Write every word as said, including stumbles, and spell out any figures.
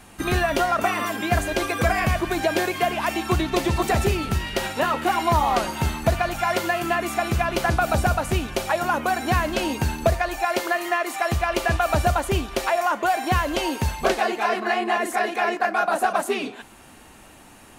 Sembilan dolar band, biar sedikit keren. Ku pinjam lirik dari adikku ditujuku caci. Now come on, berkali-kali menari-nari sekali-kali tanpa basa-basi. Ayolah bernyanyi, berkali-kali menari-nari sekali-kali tanpa basa-basi. Ayolah bernyanyi, berkali-kali menari-nari sekali-kali tanpa basa-basi.